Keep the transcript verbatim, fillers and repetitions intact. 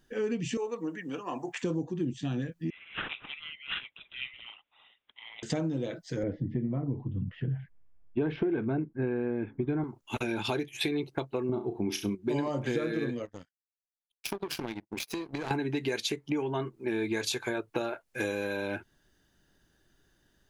Öyle bir şey olur mu bilmiyorum ama bu kitabı okuduğum için hani. Sen neler seversin? Senin var mı okuduğun bir şeyler? Ya şöyle ben e, bir dönem e, Halit Hüseyin'in kitaplarını okumuştum. Benim Aa, güzel e, durumlarda. Çok hoşuma gitmişti. Bir de hani bir de gerçekliği olan e, gerçek hayatta e,